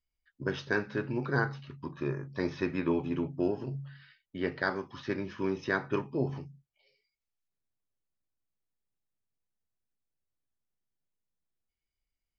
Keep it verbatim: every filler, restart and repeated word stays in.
bastante democrática, porque tem sabido ouvir o povo e acaba por ser influenciado pelo povo.